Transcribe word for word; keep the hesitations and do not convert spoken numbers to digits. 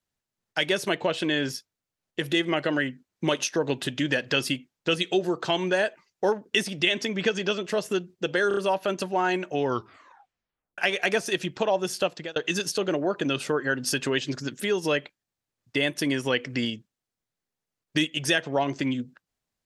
I guess my question is, if David Montgomery might struggle to do that, does he does he overcome that? Or is he dancing because he doesn't trust the, the Bears offensive line? Or I, I guess if you put all this stuff together, is it still going to work in those short yardage situations? Because it feels like dancing is like the the exact wrong thing you